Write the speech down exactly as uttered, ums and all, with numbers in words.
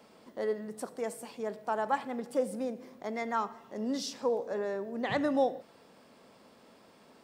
التغطيه الصحيه للطلبه. احنا ملتزمين اننا ننجحوا ونعمموا